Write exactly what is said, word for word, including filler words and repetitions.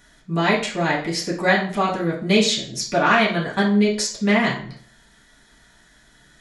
My tribe is the grandfather of nations, but I am an unmixed man.